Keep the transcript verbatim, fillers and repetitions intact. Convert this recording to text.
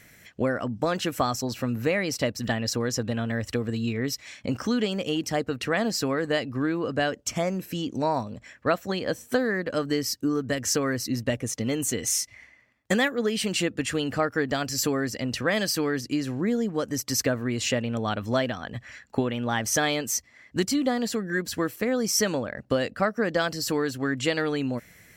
where a bunch of fossils from various types of dinosaurs have been unearthed over the years, including a type of tyrannosaur that grew about ten feet long, roughly a third of this Ulebegsaurus uzbekistanensis. And that relationship between Carcharodontosaurs and tyrannosaurs is really what this discovery is shedding a lot of light on. Quoting Live Science, "The two dinosaur groups were fairly similar, but Carcharodontosaurs were generally more